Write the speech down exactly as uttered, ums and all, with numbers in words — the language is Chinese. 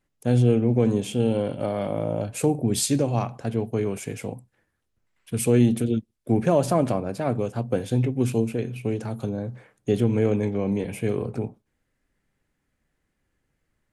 但是如果你是呃收股息的话，它就会有税收。就所以就是股票上涨的价格它本身就不收税，所以它可能也就没有那个免税额度。